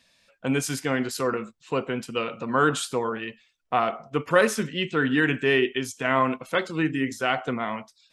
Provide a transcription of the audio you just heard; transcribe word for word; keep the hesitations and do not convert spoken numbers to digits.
and this is going to sort of flip into the, the merge story. Uh, the price of Ether year to date is down effectively the exact amount